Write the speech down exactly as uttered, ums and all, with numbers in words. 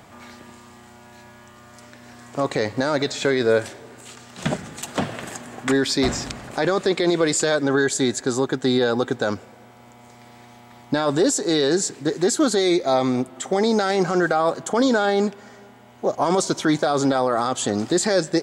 Okay, now I get to show you the rear seats. I don't think anybody sat in the rear seats because look at the uh, look at them. Now this is th this was a um, twenty-nine hundred dollars, twenty-nine, well, almost a three thousand dollar option. This has the